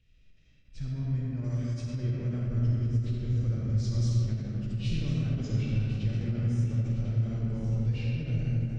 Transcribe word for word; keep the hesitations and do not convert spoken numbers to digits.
تمام ناراحتی‌های آدم را جلوی وجود خودم احساس می‌کردم که چرا نگذاشتم که جریان استراحت قلبم با خودش ببرد.